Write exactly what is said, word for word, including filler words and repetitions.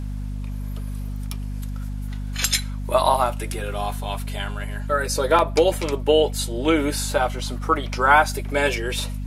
Well, I'll have to get it off off camera here. Alright, so I got both of the bolts loose after some pretty drastic measures.